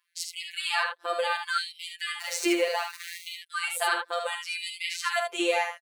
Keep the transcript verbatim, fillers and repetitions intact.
हमरा नाम इंद्र दृष्टि देलक, ओहिसँ हमर जीवन में शांति आयल।